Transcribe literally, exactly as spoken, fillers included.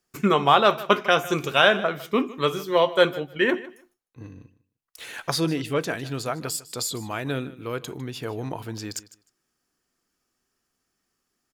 Normaler Podcast sind dreieinhalb Stunden. Was ist überhaupt dein Problem? Mhm. Ach so, ne, ich wollte eigentlich nur sagen, dass dass so meine Leute um mich herum, auch wenn sie jetzt